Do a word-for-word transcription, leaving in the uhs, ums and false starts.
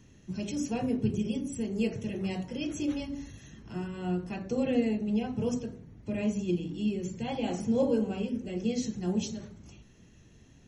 Хочу с вами поделиться некоторыми открытиями, которые меня просто поразили и стали основой моих дальнейших научных